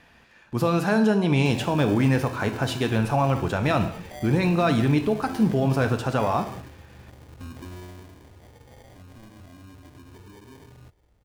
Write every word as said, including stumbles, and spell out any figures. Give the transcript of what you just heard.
우선 사연자님이 처음에 오인해서 가입하시게 된 상황을 보자면 은행과 이름이 똑같은 보험사에서 찾아와